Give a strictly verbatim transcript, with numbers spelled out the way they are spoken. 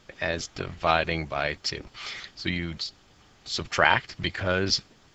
as dividing by two. So you'd subtract because